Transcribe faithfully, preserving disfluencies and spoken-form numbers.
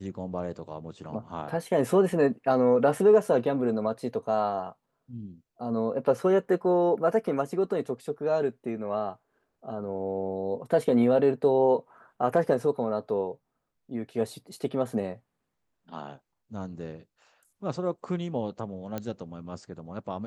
シリコンバレーとかはもちろん。まあ、はい。確かにそうですね。あの、ラスベガスはギャンブルの街とか、うん。あの、やっぱそうやってこう、まあ、確かに街ごとに特色があるっていうのは、あのー確かに言われると、あ、確かにそうかもなという気がし、してきますね。はい。なんで、まあ、それは国も多分同じだと思いますけども、やっぱア